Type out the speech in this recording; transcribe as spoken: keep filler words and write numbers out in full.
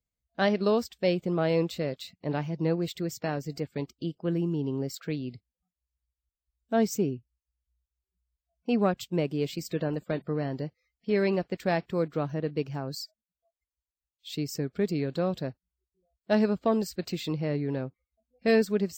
I had lost faith in my own church, and I had no wish to espouse a different, equally meaningless creed. I see. He watched Meggie as she stood on the front veranda, peering up the track toward Drogheda Big House. She's so pretty, your daughter. I have a fondness for Titian hair, you know. Hers would have